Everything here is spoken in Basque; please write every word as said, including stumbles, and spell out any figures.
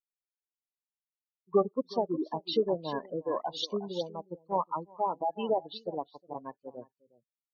Gorputzari atsedena edo astindua emateko alta badira bestelako planak ere.